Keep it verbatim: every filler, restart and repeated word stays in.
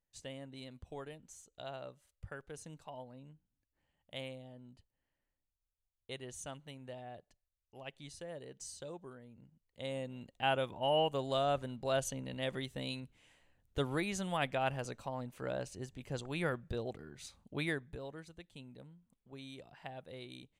understand the importance of purpose and calling, and it is something that, like you said, it's sobering. And out of all the love and blessing and everything, the reason why God has a calling for us is because we are builders. We are builders of the kingdom. We have a